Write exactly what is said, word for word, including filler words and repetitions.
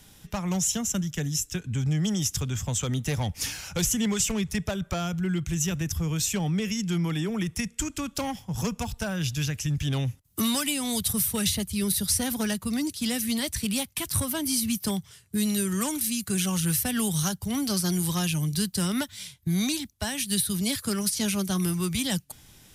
par l'ancien syndicaliste devenu ministre de François Mitterrand. Si l'émotion était palpable, le plaisir d'être reçu en mairie de Mauléon l'était tout autant. Reportage de Jacqueline Pinon. Mauléon, autrefois Châtillon-sur-Sèvre, la commune qu'il a vu naître il y a quatre-vingt-dix-huit ans. Une longue vie que Georges Fallot raconte dans un ouvrage en deux tomes. Mille pages de souvenirs que l'ancien gendarme mobile a